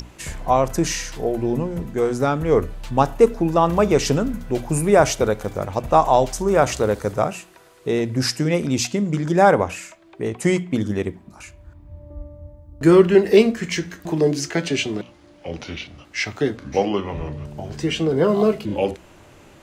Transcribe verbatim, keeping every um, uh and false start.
artış olduğunu gözlemliyorum. Madde kullanma yaşının dokuzlu yaşlara kadar, hatta altılı yaşlara kadar e, düştüğüne ilişkin bilgiler var. Ve TÜİK bilgileri bunlar. Gördüğün en küçük kullanıcısı kaç yaşında? altı yaşında. Şaka yapıyorsun. Vallahi ben. altı yaşında ne anlar ki? altı